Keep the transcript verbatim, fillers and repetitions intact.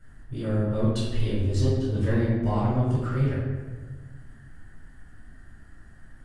We are about to pay a visit to the very bottom of the crater.